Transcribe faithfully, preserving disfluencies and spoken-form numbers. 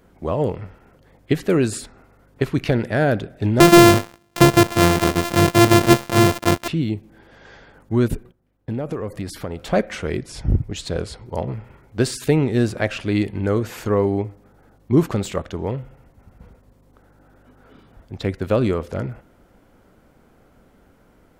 Well, if there is, if we can add another T with another of these funny type traits, which says, well, this thing is actually no throw move constructible, and take the value of that,